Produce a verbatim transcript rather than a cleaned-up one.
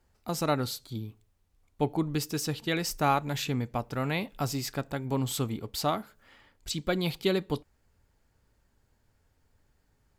a s radostí. Pokud byste se chtěli stát našimi patrony a získat tak bonusový obsah, případně chtěli pod